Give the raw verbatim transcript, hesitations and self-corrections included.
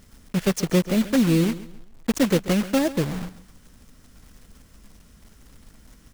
If it's a good thing for you, it's a good thing for everyone.